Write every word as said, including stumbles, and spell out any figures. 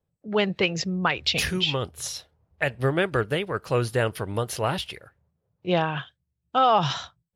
when things might change. Two months. And remember, they were closed down for months last year. Yeah. Oh,